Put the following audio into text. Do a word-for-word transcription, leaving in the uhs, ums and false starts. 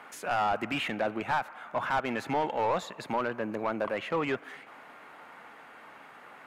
uh, division that we have of having a small O S, smaller than the one that I show you,